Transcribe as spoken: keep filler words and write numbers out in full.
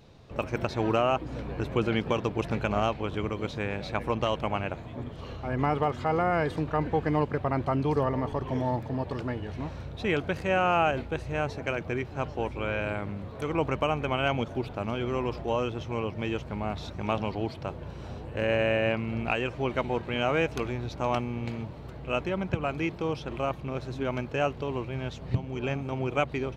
Tarjeta asegurada, después de mi cuarto puesto en Canadá, pues yo creo que se, se afronta de otra manera. Además, Valhalla es un campo que no lo preparan tan duro, a lo mejor, como, como otros medios, ¿no? Sí, el P G A, el P G A se caracteriza por... Eh, yo creo que lo preparan de manera muy justa, ¿no? Yo creo que los jugadores es uno de los medios que más, que más nos gusta. Eh, ayer jugué el campo por primera vez, los greens estaban relativamente blanditos, el rough no excesivamente alto, los greens no muy lentos, no muy rápidos.